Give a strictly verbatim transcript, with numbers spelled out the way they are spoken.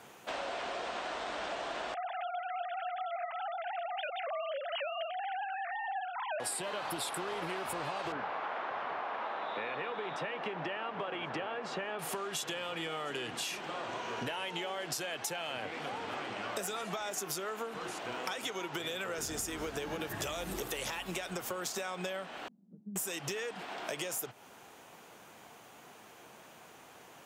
Set up the screen here for Hubbard. And he'll be taken down, but he does have first down yardage. Nine yards that time. As an unbiased observer, I think it would have been interesting to see what they would have done if they hadn't gotten the first down there. Since they did, I guess the